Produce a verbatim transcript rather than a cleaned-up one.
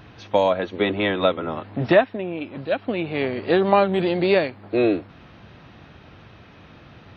as far as being here in Lebanon? Definitely, definitely here. It reminds me of the N B A. Mm.